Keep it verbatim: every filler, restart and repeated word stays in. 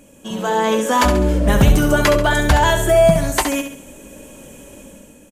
Ivaiza na vitu vangopanga sensi